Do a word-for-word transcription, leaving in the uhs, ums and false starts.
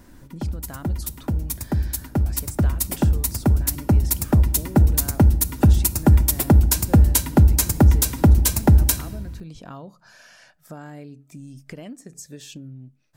nicht nur damit zu tun, was jetzt Datenschutz oder eine D S G V O oder verschiedene äh, andere Dinge zu tun haben, aber natürlich auch, weil die Grenze zwischen